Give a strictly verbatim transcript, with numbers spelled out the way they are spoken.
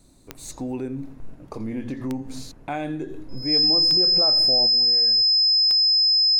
schooling, community groups, and there must be a platform where